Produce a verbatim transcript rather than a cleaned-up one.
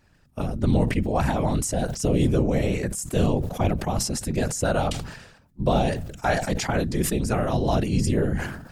uh, the more people I have on set. So either way, it's still quite a process to get set up. But I, I try to do things that are a lot easier